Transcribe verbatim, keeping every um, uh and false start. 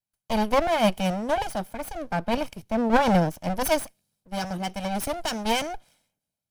el tema de que no les ofrecen papeles que estén buenos. Entonces, digamos, la televisión también